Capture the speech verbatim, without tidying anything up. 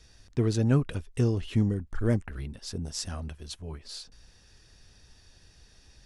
There was a note of ill-humored peremptoriness in the sound of his voice.